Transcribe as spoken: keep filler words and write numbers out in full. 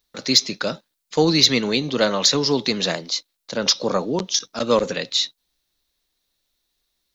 artística fou disminuint durant els seus últims anys transcorreguts a Dordrecht.